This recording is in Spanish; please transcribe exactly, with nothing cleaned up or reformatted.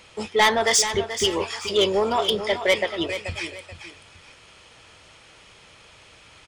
un plano descriptivo y en uno interpretativo.